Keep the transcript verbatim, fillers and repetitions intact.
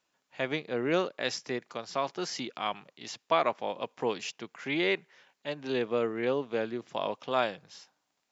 Having a real estate consultancy arm is part of our approach to create and deliver real value for our clients.